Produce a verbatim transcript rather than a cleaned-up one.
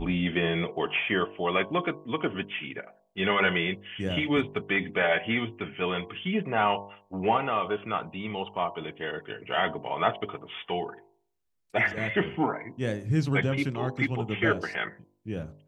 believe in or cheer for. Like, look at look at Vegeta. You know what I mean? Yeah. He was the big bad. He was the villain. But he is now one of, if not the most popular character in Dragon Ball, and that's because of story. Exactly. Right. Yeah, his redemption like people, arc is one of the best. For him. Yeah.